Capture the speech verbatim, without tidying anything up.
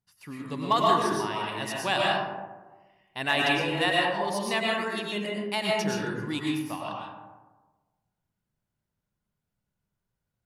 through the mother's line as well, an idea that almost never even entered Greek thought.